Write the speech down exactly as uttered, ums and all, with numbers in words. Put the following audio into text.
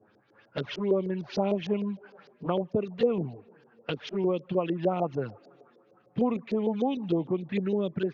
A sua mensagem não perdeu a sua atualidade, porque o mundo continua